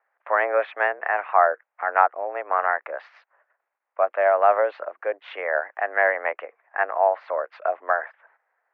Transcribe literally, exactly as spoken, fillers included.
For Englishmen at heart are not only monarchists, but they are lovers of good cheer and merrymaking and all sorts of mirth.